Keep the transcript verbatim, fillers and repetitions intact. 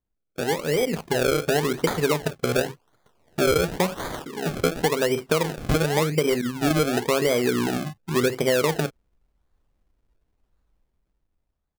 ويمكن كمان الفكر ده في الشخص الشخص لما بيستخدم مناسبة للجيل اللي طالع والتغيرات